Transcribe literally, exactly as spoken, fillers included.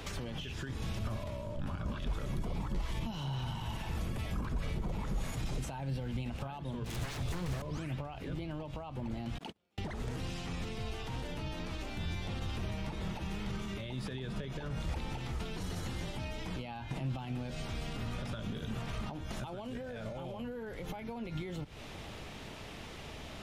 So it's just free. Oh, my land. This hive is already being a problem. It's being a, pro yep. being a real problem, man. And you said he has takedown? Yeah, and Vine Whip. That's not good. I, That's I not wonder. Good I wonder if I go into Gears of